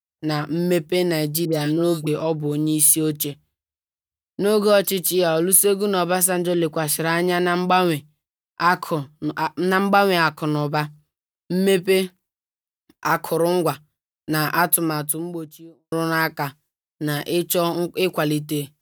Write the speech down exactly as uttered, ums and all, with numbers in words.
na mmepe Naịjirịa n'oge ọ bụ onyeisi oche. N'oge ọchịchị ya, Olusegun Obasanjo lekwasịrị anya na mgbanwe akụ na mgbanwe akụ na ụba, mmepe akụrụngwa na atụmatụ mgbochi nrụrụ aka na ịchọ ịkwalite